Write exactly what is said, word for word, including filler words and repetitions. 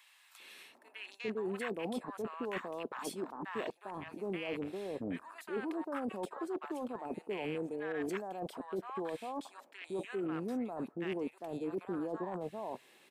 근데 이게, 근데 이게 너무 작게 키워서 닭이 맛이 없다 이런 이야기인데 음. 외국에서는 더 크게 키워서 맛있게 먹는데 우리나라는 작게 키워서 기업들 이윤만 부리고 있다 이렇게 이야기를 하면서